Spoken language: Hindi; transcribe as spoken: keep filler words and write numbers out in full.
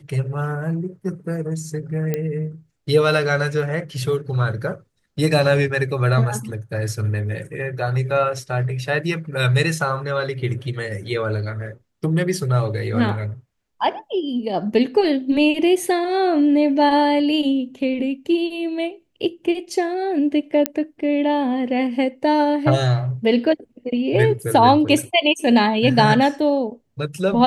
के मालिक तरस गए। ये वाला गाना जो है किशोर कुमार का, ये गाना भी मेरे को बड़ा मस्त हाँ। लगता है सुनने में। ये गाने का स्टार्टिंग शायद ये अ, मेरे सामने वाली खिड़की में, ये वाला गाना है। तुमने भी सुना होगा ये वाला हाँ। गाना। अरे बिल्कुल, मेरे सामने वाली खिड़की में एक चांद का टुकड़ा रहता है। हाँ बिल्कुल। ये बिल्कुल सॉन्ग बिल्कुल। किसने नहीं सुना है, ये गाना तो मतलब बहुत